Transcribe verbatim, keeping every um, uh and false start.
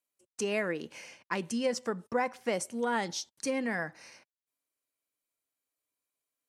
dairy, ideas for breakfast, lunch, dinner.